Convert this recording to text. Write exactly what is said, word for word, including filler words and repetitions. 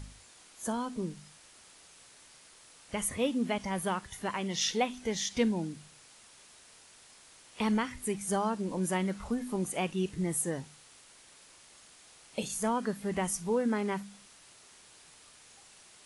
Sorgen. Das Regenwetter sorgt für eine schlechte Stimmung. Er macht sich Sorgen um seine Prüfungsergebnisse. Ich sorge für das Wohl meiner